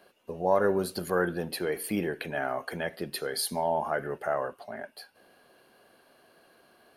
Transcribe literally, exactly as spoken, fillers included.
The water was diverted into a feeder canal connected to a small hydropower plant.